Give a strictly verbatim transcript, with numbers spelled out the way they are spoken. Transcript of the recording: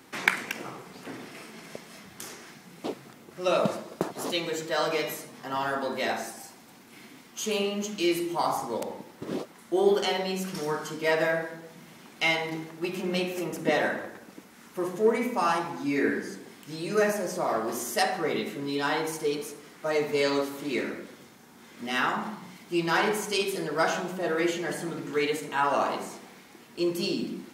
Hello, distinguished delegates and honorable guests. Change is possible. Old enemies can work together, and we can make things better. For forty-five years, the U S S R was separated from the United States by a veil of fear. Now, the United States and the Russian Federation are some of the greatest allies. Indeed,